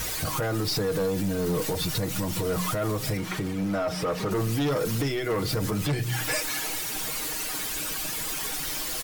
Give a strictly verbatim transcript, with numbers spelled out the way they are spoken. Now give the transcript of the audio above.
Jag själv ser dig nu och så tänker man på jag själv och tänker kring min näsa. För då, det är ju då till exempel du